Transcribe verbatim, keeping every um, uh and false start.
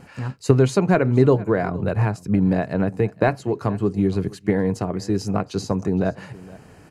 Yeah. So there's some kind of middle ground that has to be met. And I think that's what comes with years of experience. Obviously, this is not just something that